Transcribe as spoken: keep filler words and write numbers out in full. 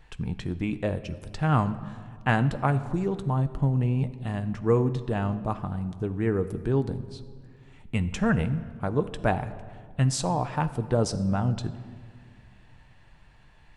me to the edge of the town, and I wheeled my pony and rode down behind the rear of the buildings. In turning, I looked back and saw half a dozen mounted